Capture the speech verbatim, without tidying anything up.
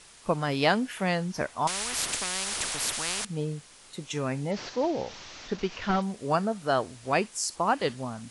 for my young friends are always trying to persuade me to join their school, to become one of the white-spotted ones.